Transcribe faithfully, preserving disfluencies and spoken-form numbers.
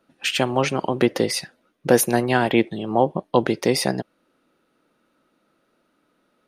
Ще можна обійтися. Без знання рідної мови обійтися неможна.